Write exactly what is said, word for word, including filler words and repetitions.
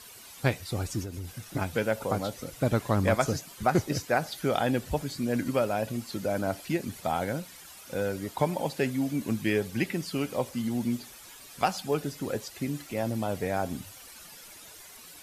Hey, so heißt die Sendung. Nein, Better Call Matze. Better Call Matze. Ja, was ist, was ist das für eine professionelle Überleitung zu deiner vierten Frage? Äh, wir kommen aus der Jugend und wir blicken zurück auf die Jugend. Was wolltest du als Kind gerne mal werden?